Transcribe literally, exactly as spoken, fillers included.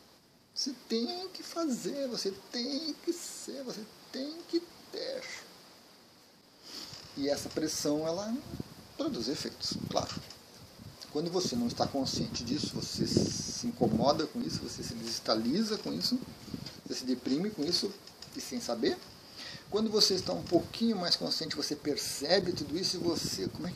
Você tem que fazer, você tem que ser, você tem que ter. E essa pressão, ela produz efeitos, claro. Quando você não está consciente disso, você se incomoda com isso, você se desestabiliza com isso, você se deprime com isso e sem saber. Quando você está um pouquinho mais consciente, você percebe tudo isso e você, como é